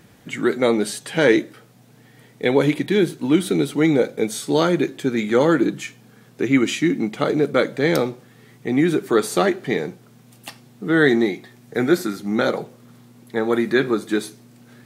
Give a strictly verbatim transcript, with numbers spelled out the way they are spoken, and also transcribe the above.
is written on this tape. And what he could do is loosen this wing nut and slide it to the yardage that he was shooting, tighten it back down, and use it for a sight pin. Very neat. And this is metal. And what he did was just